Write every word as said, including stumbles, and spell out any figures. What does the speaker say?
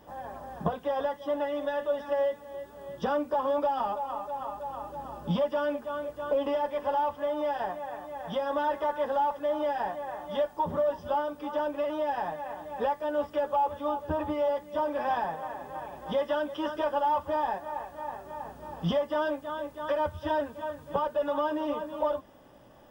बल्कि इलेक्शन नहीं, मैं तो इसे जंग कहूंगा। ये जंग इंडिया के खिलाफ नहीं है, ये अमेरिका के खिलाफ नहीं है, ये कुफ्र और इस्लाम की जंग नहीं है, लेकिन उसके बावजूद फिर भी एक जंग है। ये जंग किसके खिलाफ है? ये जंग करप्शन, बदनमानी और